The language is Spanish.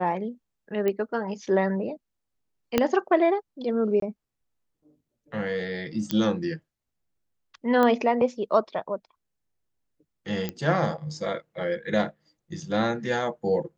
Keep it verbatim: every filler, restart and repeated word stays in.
Vale, me ubico con Islandia. ¿El otro cuál era? Ya me olvidé. Eh, Islandia. No, Islandia sí, otra, otra. Eh, ya, o sea, a ver, era Islandia por